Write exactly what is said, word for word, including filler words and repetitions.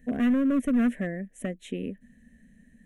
Well, I know nothing of her, said she.